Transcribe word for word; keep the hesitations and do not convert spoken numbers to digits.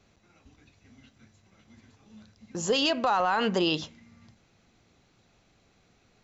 заебала андрей